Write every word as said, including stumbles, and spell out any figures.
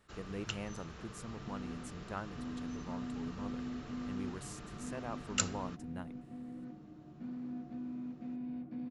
He had laid hands on a good sum of money and some diamonds which had belonged to her mother, and we were to set out for Milan tonight.